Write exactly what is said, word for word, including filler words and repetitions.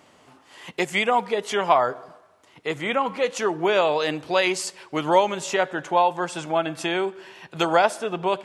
If you don't get your heart, if you don't get your will in place with Romans chapter twelve, verses one and two, the rest of the book